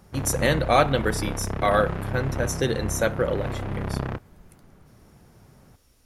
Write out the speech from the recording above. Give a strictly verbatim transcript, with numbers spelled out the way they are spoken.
Seats and odd-number seats are contested in separate election years.